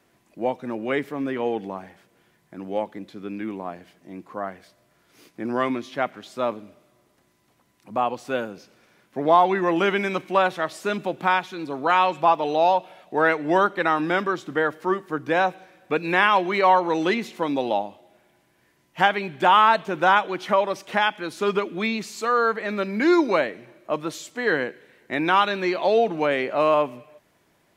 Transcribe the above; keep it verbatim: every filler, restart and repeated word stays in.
walking away from the old life and walking to the new life in Christ. In Romans chapter seven, the Bible says, "For while we were living in the flesh, our sinful passions aroused by the law were at work in our members to bear fruit for death. But now we are released from the law, having died to that which held us captive, so that we serve in the new way of the Spirit and not in the old way of